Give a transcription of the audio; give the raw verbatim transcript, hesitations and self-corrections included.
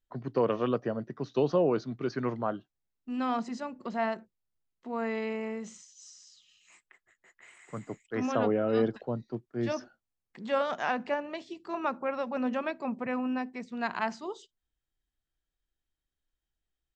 computadora relativamente costosa o es un precio normal? No, sí son, o sea, pues, ¿Cuánto ¿cómo pesa? lo Voy a puedo? ver cuánto Yo, pesa. yo acá en México me acuerdo, bueno, yo me compré una que es una Asus